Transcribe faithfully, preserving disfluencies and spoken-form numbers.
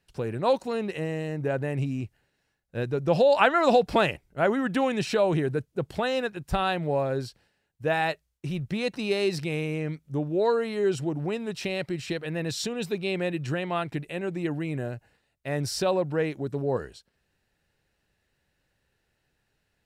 played in Oakland, and uh, then he uh, the the whole I remember the whole plan. Right, we were doing the show here. The the plan at the time was that he'd be at the A's game, the Warriors would win the championship, and then as soon as the game ended, Draymond could enter the arena and celebrate with the Warriors.